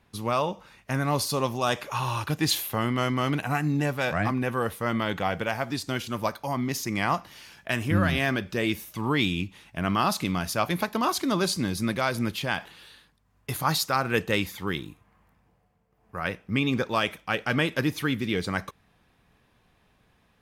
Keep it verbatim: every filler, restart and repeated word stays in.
as well. And then I was sort of like, oh, I got this FOMO moment. And I never, right. I'm never a FOMO guy, but I have this notion of like, oh, I'm missing out. And here mm. I am at day three, and I'm asking myself, in fact, I'm asking the listeners and the guys in the chat, if I started at day three, right? Meaning that like I, I made, I did three videos and I